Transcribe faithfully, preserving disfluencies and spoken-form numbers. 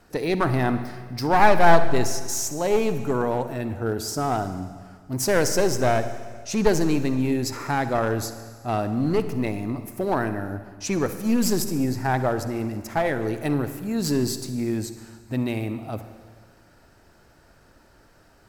to Abraham, drive out this slave girl and her son. When Sarah says that, she doesn't even use Hagar's uh, nickname, foreigner. She refuses to use Hagar's name entirely and refuses to use the name of